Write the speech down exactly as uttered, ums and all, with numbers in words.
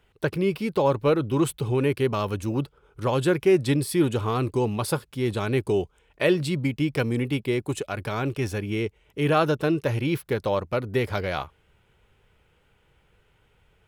تکنیکی طور پر درست ہونے کے باوجود راجر کے جنسی رجحان کو مسخ کیے جانے کو L G B T community کے کچھ ارکان کے ذریعے ارادتاً تحریف کے طور پر دیکھا گیا۔